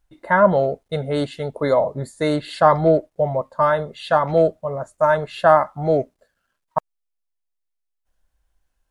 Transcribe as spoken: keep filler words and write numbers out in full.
camel in Haitian Creole. You say chameau one more time, chameau one last time, chameau.